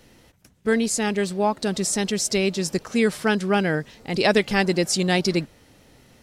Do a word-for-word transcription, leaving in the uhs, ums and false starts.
Bernie Sanders walked onto center stage as the clear front runner, and the other candidates united again.